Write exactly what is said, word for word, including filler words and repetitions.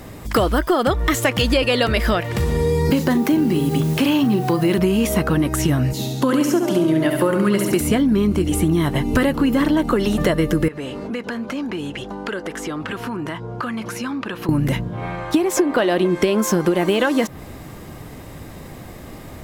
Codo a codo hasta que llegue lo mejor. Bepanthen Baby cree en el poder de esa conexión. Por eso tiene una fórmula especialmente diseñada para cuidar la colita de tu bebé. Bepanthen Baby. Protección profunda, conexión profunda. ¿Quieres un color intenso, duradero y